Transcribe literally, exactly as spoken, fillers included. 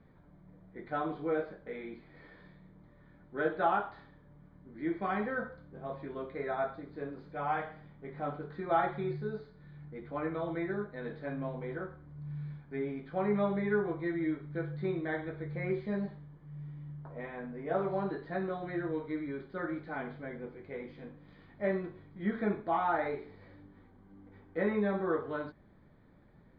It comes with a red dot viewfinder that helps you locate objects in the sky. It comes with two eyepieces, a twenty millimeter and a ten millimeter. The twenty millimeter will give you fifteen magnification, and the other one, the ten millimeter, will give you thirty times magnification. And you can buy any number of lenses.